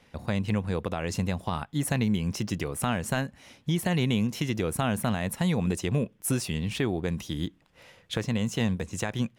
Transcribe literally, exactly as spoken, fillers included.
欢迎听众朋友拨打热线电话一三零零七七九三二三一三零零七七九三二三来参与我们的节目，咨询税务问题。首先连线本期嘉宾，